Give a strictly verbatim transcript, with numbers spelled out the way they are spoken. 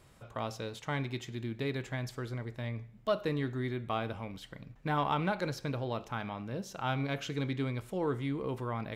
process, trying to get you to do data transfers and everything, but then you're greeted by the home screen. Now, I'm not going to spend a whole lot of time on this. I'm actually going to be doing a full review over on